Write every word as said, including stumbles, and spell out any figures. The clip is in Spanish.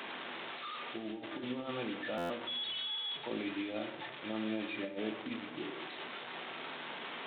Jugó fútbol americano colegial en la Universidad de Pittsburgh.